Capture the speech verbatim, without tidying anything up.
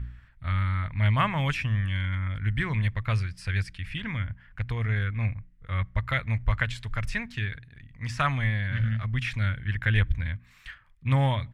Моя мама очень любила мне показывать советские фильмы, которые, ну, по, ну, по качеству картинки не самые mm-hmm. обычно великолепные. Но